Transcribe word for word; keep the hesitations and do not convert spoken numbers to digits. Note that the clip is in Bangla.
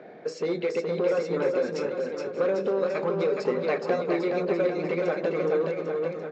সেই ডেটে কিন্তু ওরা সিনেমা করেছে। এবারে তো এখন কি হচ্ছে, একটা পেজে কিন্তু প্রায় তিন থেকে চারটা